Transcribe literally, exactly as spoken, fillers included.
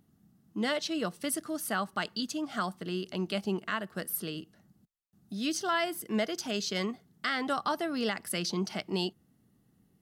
Nurture your physical self by eating healthily and getting adequate sleep. Utilize meditation and or other relaxation techniques